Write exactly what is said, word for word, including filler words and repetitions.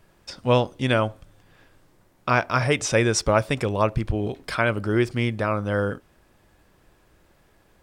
Well, you know, I, I hate to say this, but I think a lot of people kind of agree with me down in their